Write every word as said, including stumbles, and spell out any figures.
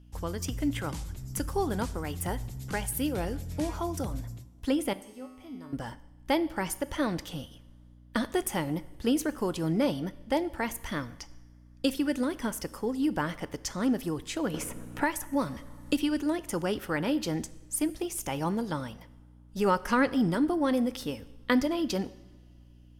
Quality control. To call an operator, press zero or hold on. Please enter your PIN number, then press the pound key. At the tone, please record your name, then press pound. If you would like us to call you back at the time of your choice, press one. If you would like to wait for an agent, simply stay on the line. You are currently number one in the queue, and an agent